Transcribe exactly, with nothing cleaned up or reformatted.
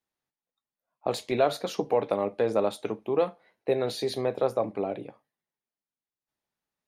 Els pilars que suporten el pes de l'estructura tenen sis metres d'amplària.